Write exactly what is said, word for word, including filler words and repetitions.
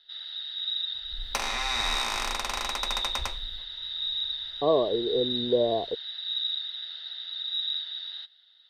اه ال ال